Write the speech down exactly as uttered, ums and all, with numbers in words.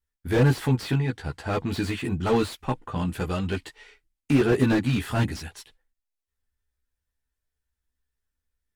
Wenn es funktioniert hat, haben sie sich in blaues Popcorn verwandelt, ihre Energie freigesetzt.